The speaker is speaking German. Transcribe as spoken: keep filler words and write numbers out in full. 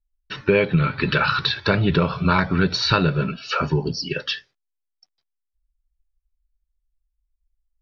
Bergner gedacht, dann jedoch Margaret Sullavan favorisiert.